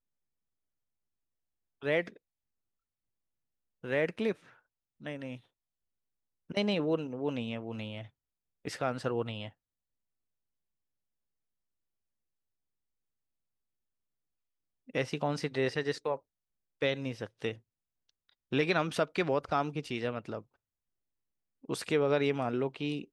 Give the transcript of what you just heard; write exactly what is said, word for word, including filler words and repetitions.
Red red Cliff. नहीं नहीं। नहीं नहीं, वो वो नहीं है, वो नहीं है। इसका आंसर वो नहीं है। ऐसी कौन सी ड्रेस है जिसको आप पहन नहीं सकते, लेकिन हम सबके बहुत काम की चीज है मतलब। उसके बगैर ये मान लो कि